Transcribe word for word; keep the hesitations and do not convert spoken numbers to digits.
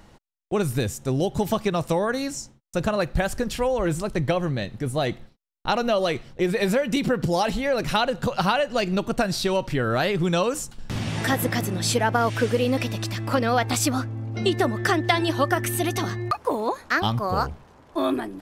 What is this? The local fucking authorities? Some kind of like pest control, or is it like the government? Because like, I don't know. Like, is is there a deeper plot here? Like, how did how did like Nokotan show up here? Right? Who knows? 数々の修羅場をくぐり抜けてきたこの私をいとも簡単に捕獲するとは。あんこ？あんこ？おまん。